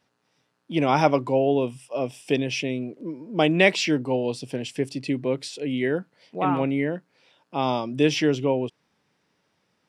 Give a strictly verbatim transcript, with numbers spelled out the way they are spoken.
you know, I have a goal of of finishing. My next year goal is to finish fifty-two books a year wow. in one year. Um, this year's goal was